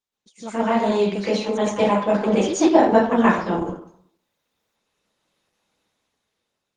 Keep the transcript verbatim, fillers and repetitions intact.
Tu feras la rééducation respiratoire collective à bas pour l'argent.